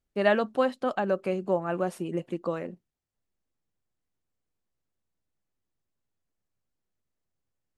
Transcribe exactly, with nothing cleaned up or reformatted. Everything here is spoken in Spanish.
que era lo opuesto a lo que es Gon, algo así, le explicó él.